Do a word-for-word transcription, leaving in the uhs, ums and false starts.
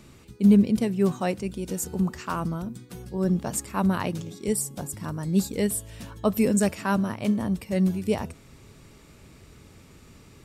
In dem Interview heute geht es um Karma und was Karma eigentlich ist, was Karma nicht ist, ob wir unser Karma ändern können, wie wir